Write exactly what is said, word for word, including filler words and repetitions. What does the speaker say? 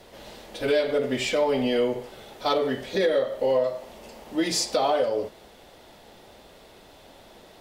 Today I'm going to be showing you how to repair or restyle